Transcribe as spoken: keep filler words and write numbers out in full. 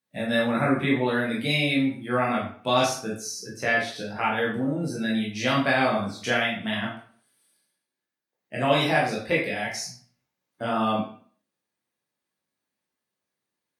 And then when one hundred people are in the game, you're on a bus that's attached to hot air balloons, and then you jump out on this giant map. And all you have is a pickaxe. Um,